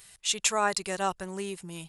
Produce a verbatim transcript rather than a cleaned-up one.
She tried to get up and leave me,